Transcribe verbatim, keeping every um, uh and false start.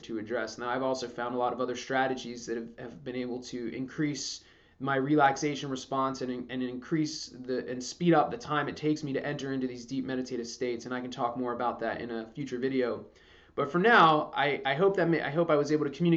to address. Now, I've also found a lot of other strategies that have, have been able to increase my relaxation response and, and increase the and speed up the time it takes me to enter into these deep meditative states, and I can talk more about that in a future video. But for now, I, I hope that may, I hope I was able to communicate